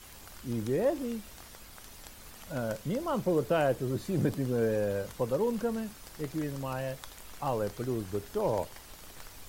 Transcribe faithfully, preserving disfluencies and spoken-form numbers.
І Веді. Німан повертається з усіми тими подарунками, які він має, але плюс до цього